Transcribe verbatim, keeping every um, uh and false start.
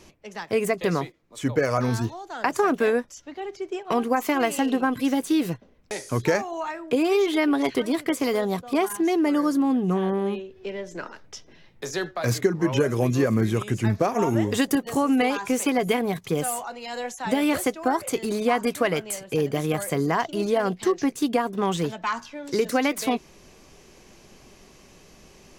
Exactement. Super, allons-y. Attends un peu. On doit faire la salle de bain privative. Ok. Et j'aimerais te dire que c'est la dernière pièce, mais malheureusement non. Est-ce que le budget grandit à mesure que tu me parles ou... Je te promets que c'est la dernière pièce. Derrière cette porte, il y a des toilettes. Et derrière celle-là, il y a un tout petit garde-manger. Les toilettes sont